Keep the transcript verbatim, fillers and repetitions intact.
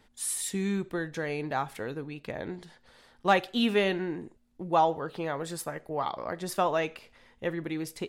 super drained after the weekend. Like, even while working, I was just like, wow. I just felt like everybody was ta-